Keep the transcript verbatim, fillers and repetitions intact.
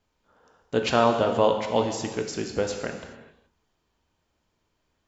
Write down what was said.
The child divulged all his secrets to his best friend.